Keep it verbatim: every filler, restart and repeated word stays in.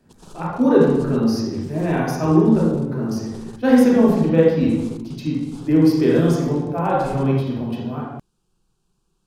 a cura do câncer, né? Essa luta com o câncer. Já recebeu um feedback que te deu esperança e vontade realmente de continuar?